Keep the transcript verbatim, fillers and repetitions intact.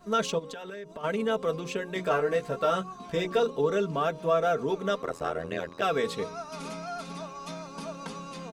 શૌચાલય પાણીના પ્રદૂષણને કારણે થતા ફેકલ ઓરલ માર્ગ દ્વારા રોગના પ્રસારણને અટકાવે છે.